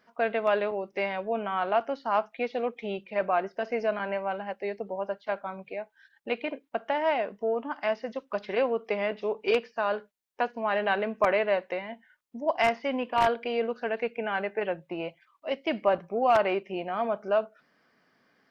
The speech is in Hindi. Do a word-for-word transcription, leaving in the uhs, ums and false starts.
करने वाले होते हैं, वो नाला तो साफ किए, चलो ठीक है, बारिश का सीजन आने वाला है तो ये तो बहुत अच्छा काम किया। लेकिन पता है वो ना ऐसे जो कचरे होते हैं जो एक साल तक हमारे नाले में पड़े रहते हैं, वो ऐसे निकाल के ये लोग सड़क के किनारे पे रख दिए, और इतनी बदबू आ रही थी ना, मतलब